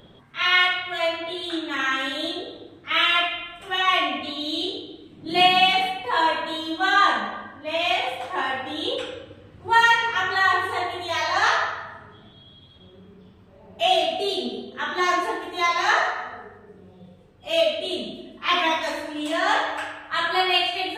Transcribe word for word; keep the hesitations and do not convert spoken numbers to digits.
At twenty-nine, at twenty, less thirty-one, less thirty-one. आपला answer किती आला? eighteen. आपला आन्सर किती आला? eighteen. Abacus clear. आपला नेक्स्ट